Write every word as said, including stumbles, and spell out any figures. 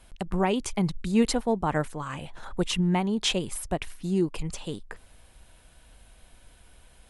a bright and beautiful butterfly, which many chase but few can take.